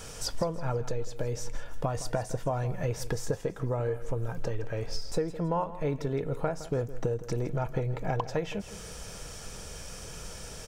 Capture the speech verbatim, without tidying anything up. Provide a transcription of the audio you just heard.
from our database by specifying a specific row from that database. So we can mark a delete request with the delete mapping annotation.